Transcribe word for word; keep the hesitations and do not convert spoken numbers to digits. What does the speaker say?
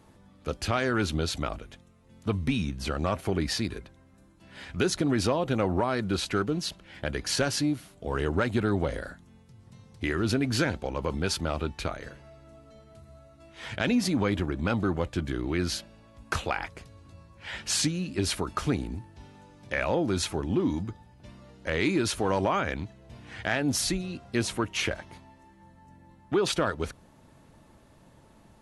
The tire is mismounted. The beads are not fully seated. This can result in a ride disturbance and excessive or irregular wear. Here is an example of a mismounted tire. An easy way to remember what to do is clack. C is for clean, L is for lube, A is for align, and C is for check. We'll start with